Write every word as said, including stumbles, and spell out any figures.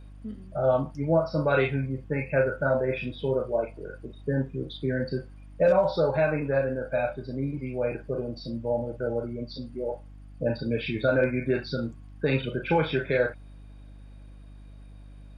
Mm-hmm. Um, you want somebody who you think has a foundation sort of like this, that's been through experiences, and also having that in their past is an easy way to put in some vulnerability and some guilt and some issues. I know you did some things with the choice of your character